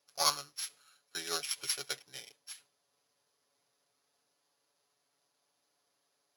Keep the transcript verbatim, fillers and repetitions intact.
performance for your specific needs.